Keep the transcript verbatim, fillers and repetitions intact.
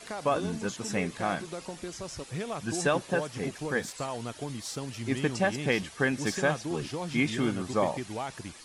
buttons at the same time. The self-test page prints. If the test page prints successfully, the issue is resolved.